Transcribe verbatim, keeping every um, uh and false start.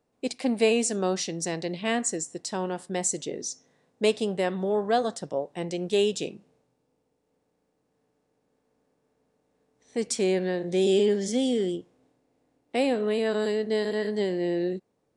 It conveys emotions and enhances the tone of messages, making them more relatable and engaging.